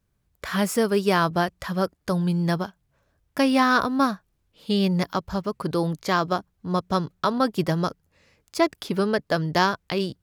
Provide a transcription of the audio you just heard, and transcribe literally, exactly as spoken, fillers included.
ꯊꯥꯖꯕ ꯌꯥꯕ ꯊꯕꯛ ꯇꯧꯃꯤꯟꯅꯕ ꯀꯌꯥ ꯑꯃ ꯍꯦꯟꯅ ꯑꯐꯕ ꯈꯨꯗꯣꯡꯆꯥꯕ ꯃꯐꯝ ꯑꯃꯒꯤꯗꯃꯛ ꯆꯠꯈꯤꯕ ꯃꯇꯝꯗ ꯑꯩ